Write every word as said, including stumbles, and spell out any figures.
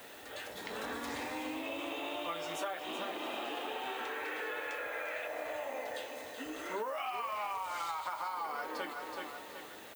Oh, he's inside, he's inside. I took, I took, I took.